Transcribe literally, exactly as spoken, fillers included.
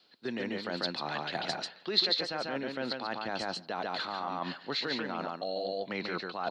The No New Friends Podcast. Please check us out at no new friends podcast dot com. We're streaming on all major platforms.